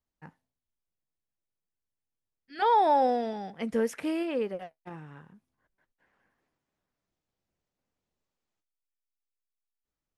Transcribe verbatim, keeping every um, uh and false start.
No, entonces, ¿qué era?